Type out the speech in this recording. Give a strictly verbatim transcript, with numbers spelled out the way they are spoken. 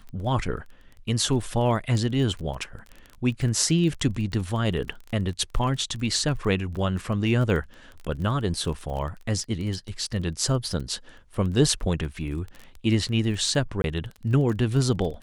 water, insofar as it is water, we conceive to be divided, and its parts to be separated one from the other, but not insofar as it is extended substance. From this point of view, it is neither separated nor divisible.